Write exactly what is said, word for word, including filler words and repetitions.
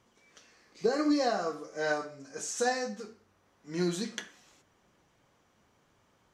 Then we have um, a sad music.